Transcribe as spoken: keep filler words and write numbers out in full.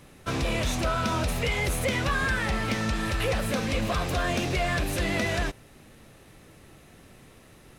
фестиваль, я забивал твои берцы.